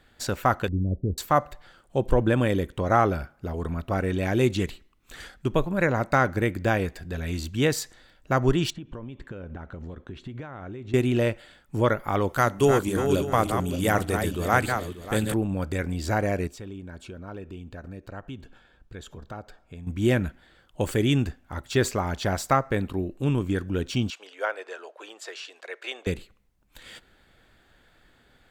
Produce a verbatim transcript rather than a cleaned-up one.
să facă din acest fapt o problemă electorală la următoarele alegeri. După cum relata Greg Diet de la S B S, laburiștii promit că dacă vor câștiga alegerile, vor aloca două virgulă patru miliarde de dolari pentru modernizarea rețelei naționale de internet rapid, prescurtat N B N, oferind acces la aceasta pentru unu virgulă cinci milioane de locuințe și întreprinderi.